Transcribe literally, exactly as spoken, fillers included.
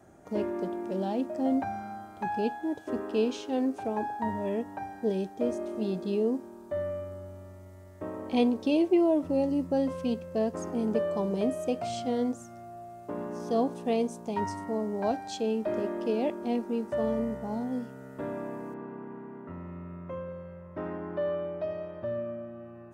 click the bell icon to get notification from our latest video, and give your valuable feedbacks in the comment sections. So friends, thanks for watching. Take care everyone. Bye.